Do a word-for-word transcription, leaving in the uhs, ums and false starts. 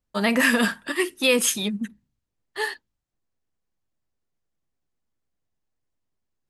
我那个液体